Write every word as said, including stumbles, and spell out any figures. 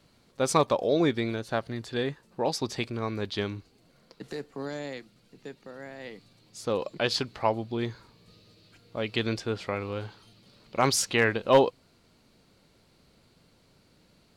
That's not the only thing that's happening today. We're also taking on the gym. Hip hip hooray. Hip hip hooray. So I should probably like get into this right away. But I'm scared. Oh.